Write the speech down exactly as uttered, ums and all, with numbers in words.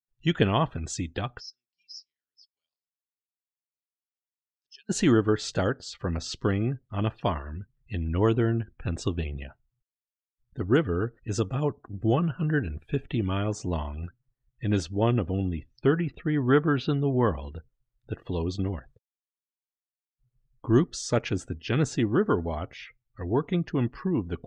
You can often see ducks and geese here as well. The Genesee River starts from a spring on a farm in northern Pennsylvania. The river is about one hundred fifty miles long and is one of only thirty-three rivers in the world that flows north. Groups such as the Genesee River Watch are working to improve the